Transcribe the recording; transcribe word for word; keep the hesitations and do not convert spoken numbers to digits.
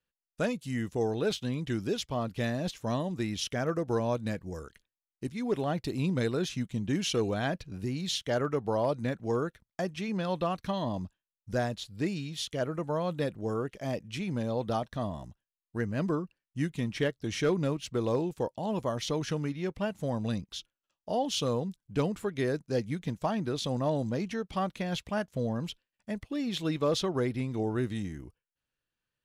Thank you for listening to this podcast from the Scattered Abroad Network. If you would like to email us, you can do so at the scattered abroad network at gmail dot com. That's the scattered abroad network at gmail dot com. Remember, you can check the show notes below for all of our social media platform links. Also, don't forget that you can find us on all major podcast platforms, and please leave us a rating or review.